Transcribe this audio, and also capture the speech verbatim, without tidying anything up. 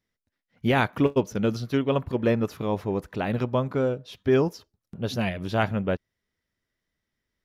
Ja, klopt. En dat is natuurlijk wel een probleem dat vooral voor wat kleinere banken speelt. Dus nou ja, we zagen het bij